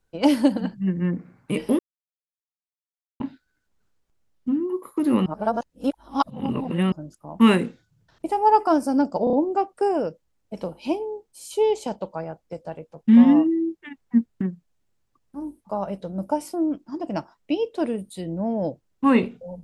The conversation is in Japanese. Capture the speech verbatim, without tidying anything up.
うんうん。え、音音楽家ではないあ、ラバ、今、あ、のかな。なんですか？はい。三田村寛さん、なんか音楽、えっと、編集者とかやってたりとうーか、ん。うんうんなんか、えっと、昔、なんだっけな、ビートルズの、はい。